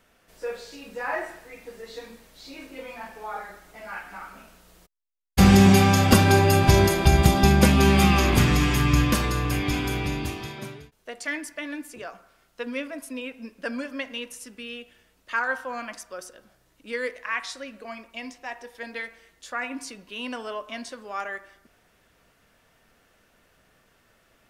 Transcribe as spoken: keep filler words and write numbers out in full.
So if she does reposition, she's giving us water and not, not me. The turn, spin, and seal. The movements need, the movement needs to be powerful and explosive. You're actually going into that defender, trying to gain a little inch of water.